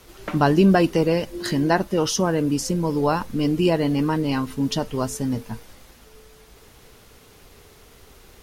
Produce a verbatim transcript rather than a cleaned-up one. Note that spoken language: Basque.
Baldinbaitere, jendarte osoaren bizimodua mendiaren emanean funtsatua zen eta.